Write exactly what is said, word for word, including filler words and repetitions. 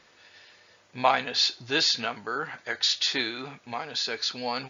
minus this number, x two minus x one,